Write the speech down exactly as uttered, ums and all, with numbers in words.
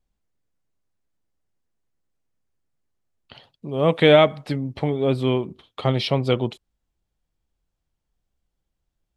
Okay, ja, den Punkt, also kann ich schon sehr gut